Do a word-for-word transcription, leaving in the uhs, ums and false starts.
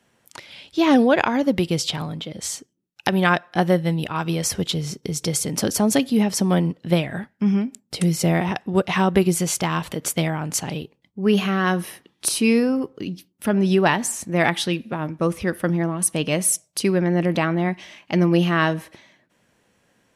Yeah. And what are the biggest challenges? I mean, other than the obvious, which is is distance. So it sounds like you have someone there mm-hmm. who's there. How big is the staff that's there on site? We have two from the U S. They're actually um, both here from here in Las Vegas, two women that are down there. And then we have